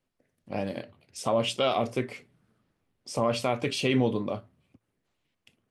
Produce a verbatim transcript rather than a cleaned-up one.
Yani savaşta artık savaşta artık şey modunda.